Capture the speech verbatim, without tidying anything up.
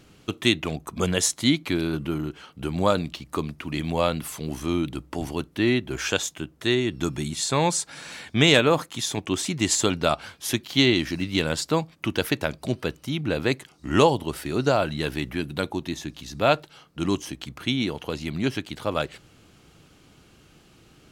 Côté donc monastique, de, de moines qui, comme tous les moines, font vœu de pauvreté, de chasteté, d'obéissance, mais alors qui sont aussi des soldats, ce qui est, je l'ai dit à l'instant, tout à fait incompatible avec l'ordre féodal. Il y avait d'un côté ceux qui se battent, de l'autre ceux qui prient, et en troisième lieu ceux qui travaillent.